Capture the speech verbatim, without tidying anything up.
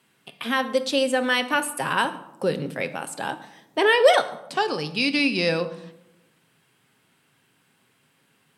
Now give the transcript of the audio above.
have the cheese on my pasta, gluten-free pasta, then I will. Totally. You do you.